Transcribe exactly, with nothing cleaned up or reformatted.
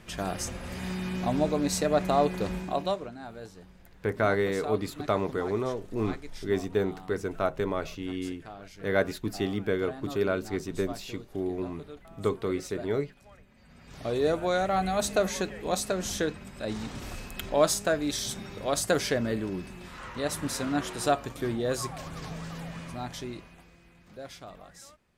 Čast. A mogo mi sjebat auto, ali dobro, nema veze. Pe care o discutam împreună, un rezident prezenta tema și era discuție liberă cu ceilalți rezidenți și cu doctorii seniori. A evo, Jarane, ostavše, ostavše, ostaviš, ostavše me ljudi. Jesmo se nešto zapetljio jezik, znači, dešava se.